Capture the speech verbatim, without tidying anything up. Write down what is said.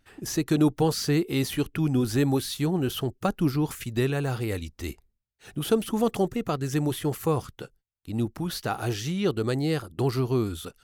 c'est que nos pensées et surtout nos émotions ne sont pas toujours fidèles à la réalité. Nous sommes souvent trompés par des émotions fortes qui nous poussent à agir de manière dangereuse